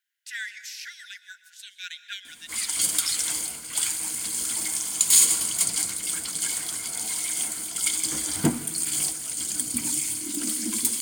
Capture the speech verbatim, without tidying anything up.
Terry, you surely work for somebody dumber than you.